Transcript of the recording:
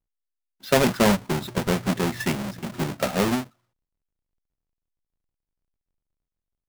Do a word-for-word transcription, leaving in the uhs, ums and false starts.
Some examples of everyday scenes include the home,